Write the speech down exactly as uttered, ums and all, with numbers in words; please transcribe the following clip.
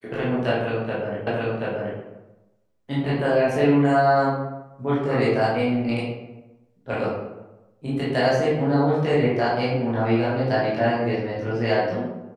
Preguntar, preguntar, dale, preguntar, dale. Intentar hacer una voltereta en, eh, perdón, intentar hacer una voltereta en una viga metálica de diez metros de alto.